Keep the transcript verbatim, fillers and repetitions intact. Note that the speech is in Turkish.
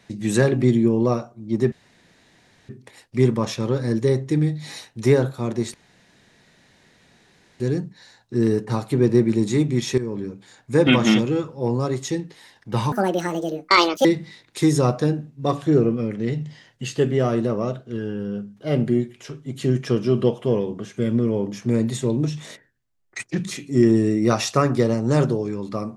güzel bir yola gidip bir başarı elde etti mi, diğer kardeşlerin e, takip edebileceği bir şey oluyor. Ve Hı hı. başarı onlar için daha kolay bir hale geliyor. Aynen. Ki, ki zaten bakıyorum örneğin işte bir aile var. E, en büyük iki üç çocuğu doktor olmuş, memur olmuş, mühendis olmuş. Küçük e, yaştan gelenler de o yoldan